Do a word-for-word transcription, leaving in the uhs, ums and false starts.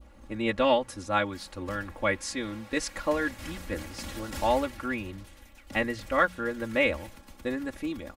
In the adult, as I was to learn quite soon, this color deepens to an olive green and is darker in the male than in the female.